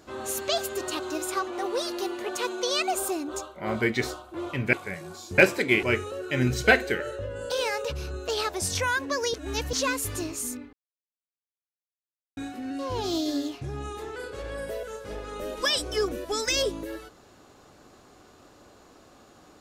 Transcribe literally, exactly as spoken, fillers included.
Space detectives help the weak and protect the innocent. Uh, they just invent things. Investigate, like an inspector. And they have a strong belief in justice. Hey. Wait, you bully!